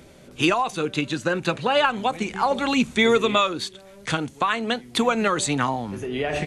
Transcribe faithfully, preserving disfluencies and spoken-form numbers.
He also teaches them to play on what the elderly fear the most: confinement to a nursing home.